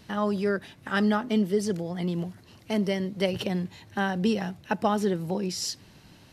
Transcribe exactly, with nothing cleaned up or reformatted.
Now you're, I'm not invisible anymore. And then they can uh, be a, a positive voice